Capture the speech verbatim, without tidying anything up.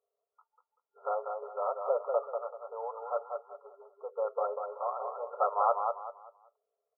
Weil gesagt, der Präsentation hat die Geschichte der beiden Vereine vermacht,